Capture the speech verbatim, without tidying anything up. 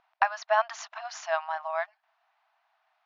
I was bound to suppose so, my lord.